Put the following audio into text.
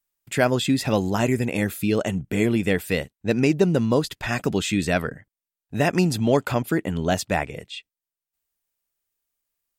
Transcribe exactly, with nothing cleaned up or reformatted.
Travel shoes have a lighter-than-air feel and barely-there fit that made them the most packable shoes ever. That means more comfort and less baggage.